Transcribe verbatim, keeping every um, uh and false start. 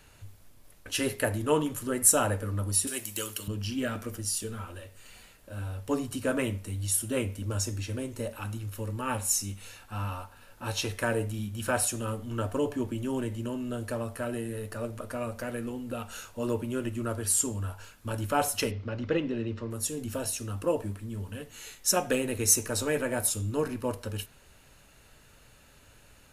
cerca di non influenzare per una questione di deontologia professionale eh, politicamente gli studenti, ma semplicemente ad informarsi, a, a cercare di, di farsi una, una propria opinione, di non cavalcare, cavalcare l'onda o l'opinione di una persona, ma di, farsi, cioè, ma di prendere le informazioni e di farsi una propria opinione, sa bene che se casomai il ragazzo non riporta per